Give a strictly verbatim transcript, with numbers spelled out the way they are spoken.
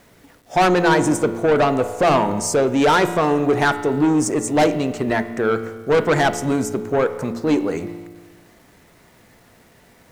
harmonizes the port on the phone. So the iPhone would have to lose its lightning connector or perhaps lose the port completely.